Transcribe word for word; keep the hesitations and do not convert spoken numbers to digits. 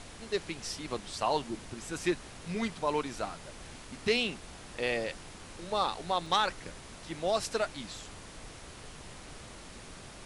defensiva do Salzburg precisa ser muito valorizada. E tem é, uma, uma marca que mostra isso.